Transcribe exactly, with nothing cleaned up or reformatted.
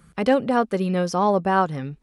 I don't doubt that he knows all about him.